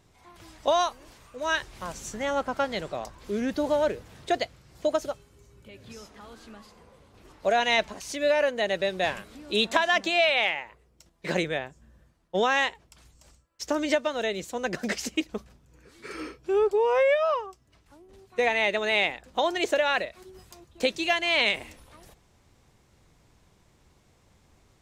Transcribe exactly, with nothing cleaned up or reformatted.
あお前、あ、スネアはかかんねえのか。ウルトがある。ちょっと待って、フォーカスが。敵を倒しました。俺はね、パッシブがあるんだよね、ベンベン。いただきイカリム。お前、スタミジャパンの例にそんなガンガンしていいのすごいよ。てかね、でもね、本当にそれはある。敵がね、